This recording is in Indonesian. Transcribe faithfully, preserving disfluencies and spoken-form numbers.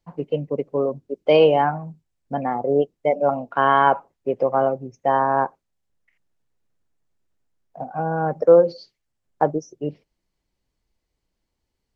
bikin kurikulum kita yang menarik dan lengkap gitu kalau bisa. Heeh, terus habis itu